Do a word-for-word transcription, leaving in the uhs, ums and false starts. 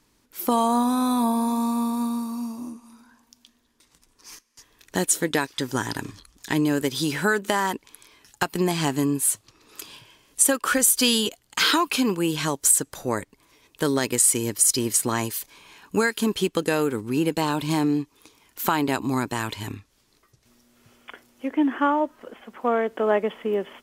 Fall. That's for Doctor Vladim. I know that he heard that up in the heavens. So, Christy, how can we help support the legacy of Steve's life? Where can people go to read about him, find out more about him? You can help support the legacy of